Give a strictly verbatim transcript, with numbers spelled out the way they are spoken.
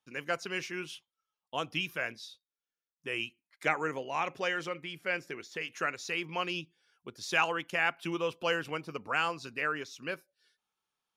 and they've got some issues on defense. They got rid of a lot of players on defense. They were say, trying to save money with the salary cap. Two of those players went to the Browns, Zadarius Smith